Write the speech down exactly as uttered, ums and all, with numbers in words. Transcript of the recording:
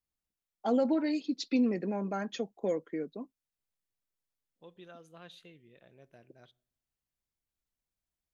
Alabora'yı hiç bilmedim, ondan çok korkuyordum. O biraz daha şey bir e, ne derler?